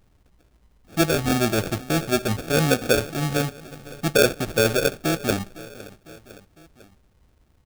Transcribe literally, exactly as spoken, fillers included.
Hierbei handelt es sich durchweg um Stirnnetze aus Indien, die beispielsweise als Bildlängen